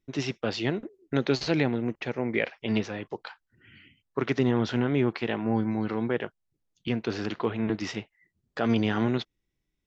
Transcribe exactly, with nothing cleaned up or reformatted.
anticipación, nosotros salíamos mucho a rumbear en esa época, porque teníamos un amigo que era muy, muy rumbero. Y entonces él coge y nos dice, caminámonos